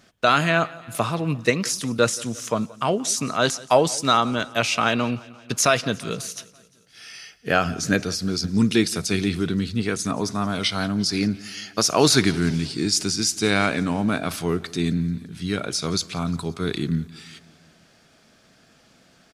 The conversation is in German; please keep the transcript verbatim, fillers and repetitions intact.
Daher, warum denkst du, dass du von außen als Ausnahmeerscheinung bezeichnet wirst? Ja, ist nett, dass du mir das in den Mund legst. Tatsächlich würde mich nicht als eine Ausnahmeerscheinung sehen. Was außergewöhnlich ist, das ist der enorme Erfolg, den wir als Serviceplan-Gruppe eben